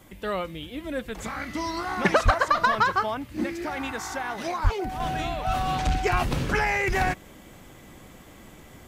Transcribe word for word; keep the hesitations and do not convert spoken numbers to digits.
throw at me, even if it's time to run. Nice hustle, tons of fun. Next time, eat a salad. Wow. Oh, no. You bleeding!